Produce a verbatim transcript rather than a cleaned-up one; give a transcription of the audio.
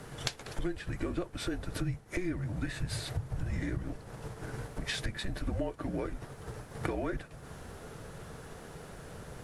Eventually goes up the centre to the aerial. This is the aerial, which sticks into the microwave. Go ahead.